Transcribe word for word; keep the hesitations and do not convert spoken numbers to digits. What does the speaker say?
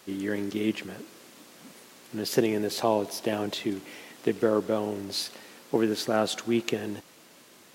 your engagement. And sitting in this hall, it's down to the bare bones over this last weekend.